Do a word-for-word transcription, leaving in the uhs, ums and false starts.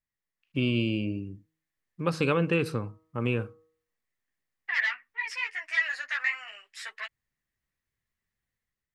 Y básicamente eso, amiga. Claro, eh, sí, te entiendo, yo también supongo.